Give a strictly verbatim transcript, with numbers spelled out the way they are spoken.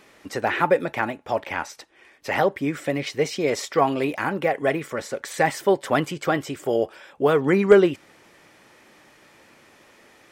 to the Habit Mechanic podcast to help you finish this year strongly and get ready for a successful twenty twenty-four. We're re-releasing